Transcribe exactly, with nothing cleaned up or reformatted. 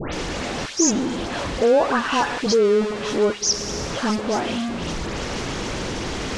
Hmm. All I had to do was complain.